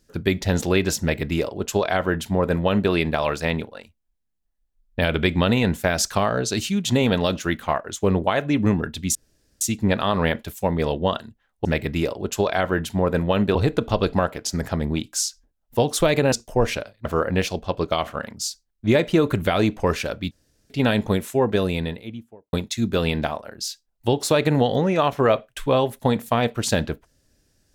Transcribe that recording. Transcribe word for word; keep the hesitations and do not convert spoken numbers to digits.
the Big Ten's latest mega deal, which will average more than one billion dollars annually. Now to big money and fast cars, a huge name in luxury cars, one widely rumored to be seeking an on-ramp to Formula One, will mega deal, which will average more than one billion dollars, will hit the public markets in the coming weeks. Volkswagen and Porsche for initial public offerings. The I P O could value Porsche between fifty-nine point four billion dollars and eighty-four point two billion dollars. Volkswagen will only offer up twelve point five percent of